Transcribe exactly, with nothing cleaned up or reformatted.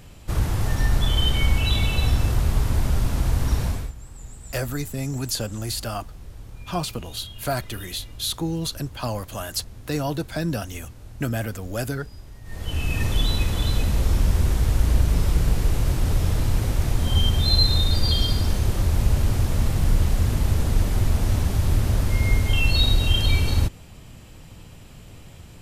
Everything would suddenly stop. Hospitals, factories, schools, and power plants, they all depend on you, no matter the weather